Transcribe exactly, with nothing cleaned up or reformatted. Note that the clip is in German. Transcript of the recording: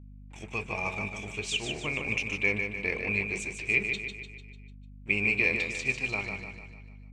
Gruppe waren Professoren und Studenten der Universität, wenige interessierte Laien.